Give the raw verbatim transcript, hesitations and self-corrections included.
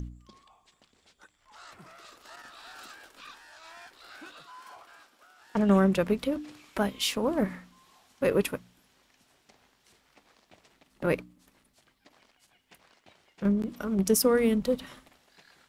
I don't know where I'm jumping to, but sure. Wait, which way? Wait. I'm, I'm disoriented.